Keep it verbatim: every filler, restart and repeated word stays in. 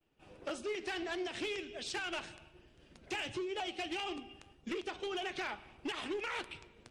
أصديت النخيل الشامخ تأتي إليك اليوم لتقول لك نحن معك.